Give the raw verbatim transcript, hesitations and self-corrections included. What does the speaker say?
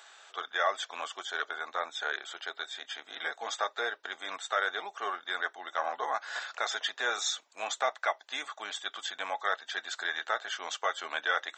De alți cunoscuți reprezentanți ai societății civile, constatări privind starea de lucruri din Republica Moldova, ca să citez: un stat captiv cu instituții democratice discreditate și un spațiu mediatic